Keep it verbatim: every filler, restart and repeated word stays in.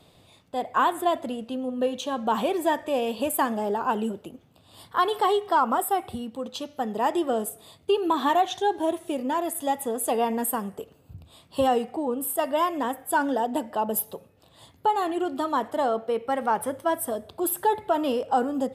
तर आज रात्री ती मुंबईच्या बाहेर जाते हे सांगायला आली होती आणि काही कामासाठी पुढचे पंधरा दिवस ती महाराष्ट्रभर फिरणार असल्याचं सगळ्यांना सांगते. हे ऐकून सगळ्यांना चांगला धक्का बसतो. पण अनिरुद्ध मात्र पेपर वाचत वाचत कुसकटपणे अरुंधती